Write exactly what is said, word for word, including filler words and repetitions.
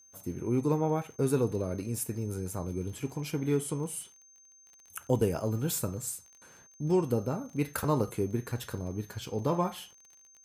diye bir uygulama var. Özel odalarda istediğiniz insanla görüntülü konuşabiliyorsunuz. Odaya alınırsanız burada da bir kanal akıyor. Birkaç kanal, birkaç oda var.